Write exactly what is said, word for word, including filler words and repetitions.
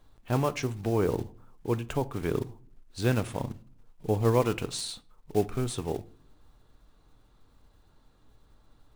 How much of Boyle, or de Tocqueville, Xenophon, or Herodotus, or Percival?